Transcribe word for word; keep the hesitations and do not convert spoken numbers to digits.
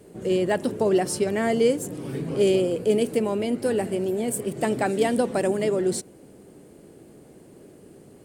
Eh, datos poblacionales, eh, en este momento las de niñez están cambiando para una evolución